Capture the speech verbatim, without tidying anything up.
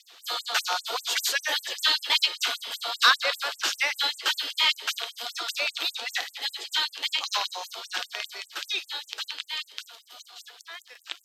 What you said? I am a Oh, baby.